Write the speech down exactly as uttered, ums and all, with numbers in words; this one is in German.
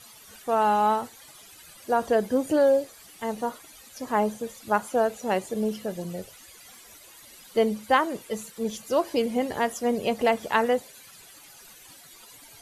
vor lauter Dussel einfach zu heißes Wasser, zu heiße Milch verwendet. Denn dann ist nicht so viel hin, als wenn ihr gleich alles